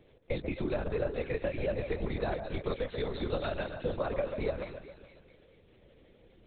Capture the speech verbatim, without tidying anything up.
El titular de la Secretaría de Seguridad y Protección Ciudadana, Omar García.